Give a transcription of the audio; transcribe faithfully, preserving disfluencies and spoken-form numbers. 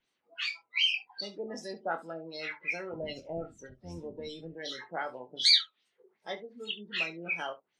Thank goodness they stopped laying eggs, because I were laying every single day, even during the travel. Because I just moved into my new house.